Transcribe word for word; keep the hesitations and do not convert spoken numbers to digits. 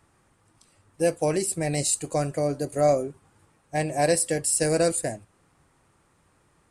The police managed to control the brawl and arrested several fans.